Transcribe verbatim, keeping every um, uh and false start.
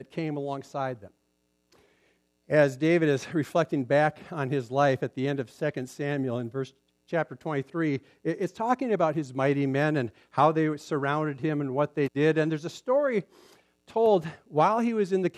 that came alongside them. As David is reflecting back on his life at the end of Second Samuel in verse chapter twenty-three, it's talking about his mighty men and how they surrounded him and what they did. And there's a story told while he was in the